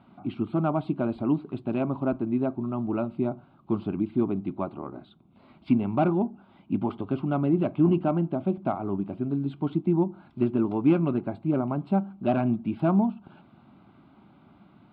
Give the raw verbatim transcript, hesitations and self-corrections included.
y su zona básica de salud estaría mejor atendida con una ambulancia con servicio veinticuatro horas. Sin embargo, y puesto que es una medida que únicamente afecta a la ubicación del dispositivo, desde el Gobierno de Castilla-La Mancha garantizamos